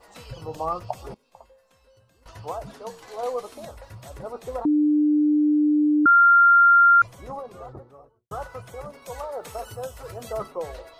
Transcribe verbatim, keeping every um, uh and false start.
Lamont. What? Don't play with a pimp. I've never seen a You were in breakfast for killing the land. Best answer in Dark Souls.